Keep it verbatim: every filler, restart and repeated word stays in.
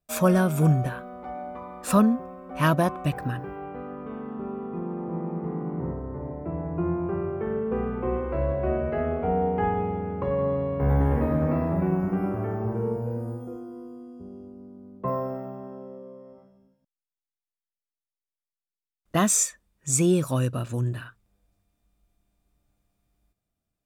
Voller Wunder von Herbert Beckmann. Das Seeräuberwunder.